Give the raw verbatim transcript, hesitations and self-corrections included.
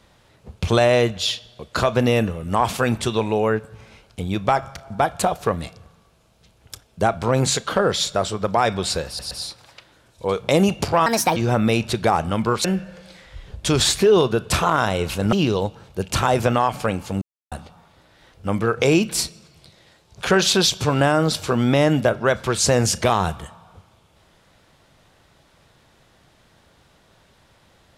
pledge or covenant or an offering to the Lord, and you back, backed up from it, that brings a curse. That's what the Bible says. Or any promise that you have made to God. Number seven, to steal the tithe and steal the tithe and offering from God. Number eight, curses pronounced for men that represents God.